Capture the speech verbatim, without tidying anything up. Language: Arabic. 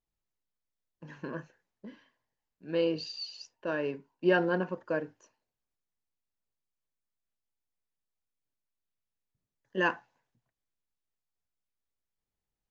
ماشي طيب، يلا انا فكرت. لا.